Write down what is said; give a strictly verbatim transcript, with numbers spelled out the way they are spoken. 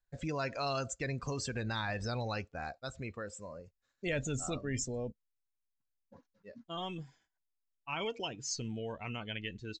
I feel like, oh, it's getting closer to Knives. I don't like that. That's me personally. Yeah, it's a slippery um, slope. Yeah. Um, I would like some more. I'm not going to get into this